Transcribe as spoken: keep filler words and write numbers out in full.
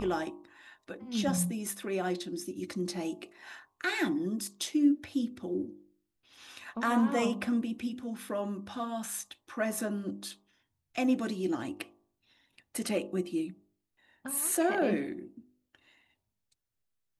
you like, but mm. just these three items that you can take, and two people. Oh, and wow. they can be people from past, present, anybody you like to take with you. Oh, okay. So